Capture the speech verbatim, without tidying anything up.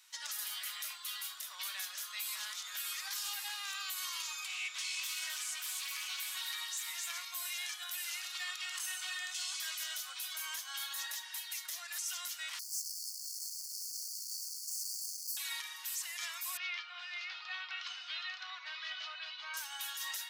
Se va muriendo lentamente, perdóname por favor.